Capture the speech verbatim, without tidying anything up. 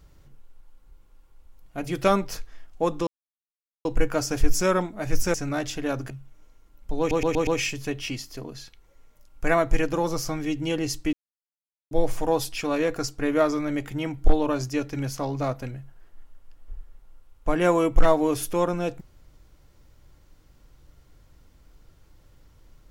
Адъютант отдал приказ офицерам, офицеры начали отгонять. Площадь очистилась. Прямо перед Розесом виднелись пять бов рост человека с привязанными к ним полураздетыми солдатами. По левую и правую стороны от